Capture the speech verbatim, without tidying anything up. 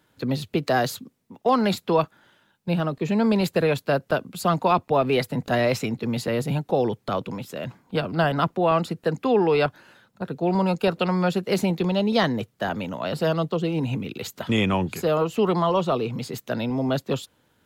pitäisi onnistua, niin hän on kysynyt ministeriöstä, että saanko apua viestintään ja esiintymiseen ja siihen kouluttautumiseen. Ja näin apua on sitten tullut ja Kari Kulmuni on kertonut myös, että esiintyminen jännittää minua ja sehän on tosi inhimillistä. Niin onkin. Se on suurimmalla osalla ihmisistä, niin mun mielestä jos